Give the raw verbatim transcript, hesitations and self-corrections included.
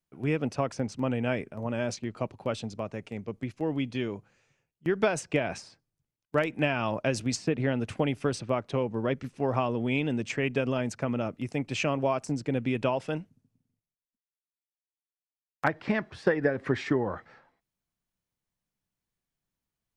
We haven't talked since Monday night. I want to ask you a couple questions about that game. But before we do, your best guess right now, as we sit here on the twenty-first of October, right before Halloween and the trade deadline's coming up, you think Deshaun Watson's going to be a Dolphin? I can't say that for sure.